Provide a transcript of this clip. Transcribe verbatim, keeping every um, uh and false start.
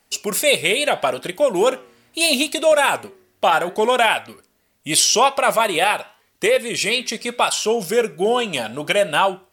por Ferreira para o Tricolor e Henrique Dourado para o Colorado. E só para variar, teve gente que passou vergonha no Grenal